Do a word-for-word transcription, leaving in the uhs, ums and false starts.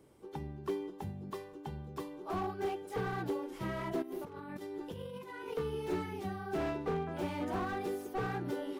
Old MacDonald had a farm, E I E I O, and on his farm he